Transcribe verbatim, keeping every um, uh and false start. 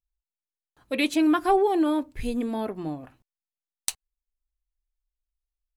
Odiochieng' ma kawuono piny mor mor.